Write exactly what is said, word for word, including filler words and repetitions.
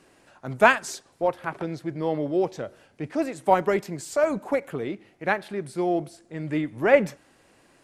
And that's what happens with normal water. Because it's vibrating so quickly, it actually absorbs in the red